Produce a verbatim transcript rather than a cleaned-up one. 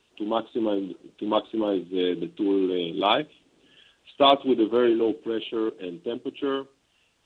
to maximize to maximize uh, the tool uh, life. Start with a very low pressure and temperature.